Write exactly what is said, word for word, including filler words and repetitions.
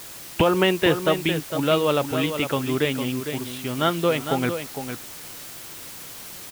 Actualmente está vinculado a la política hondureña, incursionando en, con el, con el